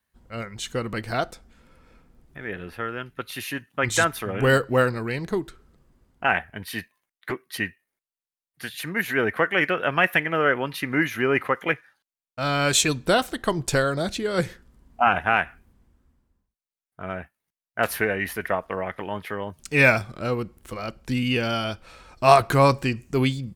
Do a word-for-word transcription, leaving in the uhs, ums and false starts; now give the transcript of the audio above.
And she got a big hat. Maybe it is her then, but she should like dance around. Wear, wearing a raincoat. Aye, and she she she moves really quickly. Am I thinking of the right one? She moves really quickly. Uh, she'll definitely come tearing at you. Aye, aye, aye. Aye. That's who I used to drop the rocket launcher on. Yeah, I would for that. The uh, oh god, the the wee